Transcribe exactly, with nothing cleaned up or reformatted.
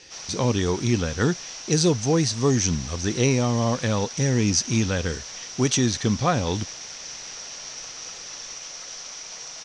This audio e-letter is a voice version of the A R R L Aries e-letter, which is compiled